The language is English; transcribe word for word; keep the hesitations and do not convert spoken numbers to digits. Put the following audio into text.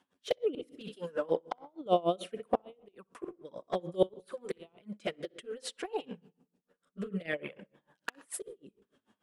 Generally speaking, though, all laws require the approval of those whom they are intended to restrain. Lunarian: I see.